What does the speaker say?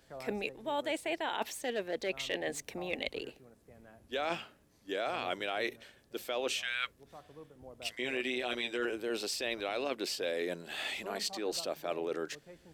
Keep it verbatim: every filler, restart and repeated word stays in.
Commu- well, they say the opposite of addiction is community. Yeah, yeah. I mean, I the fellowship, community. I mean, there there's a saying that I love to say, and you know, I steal stuff out of literature.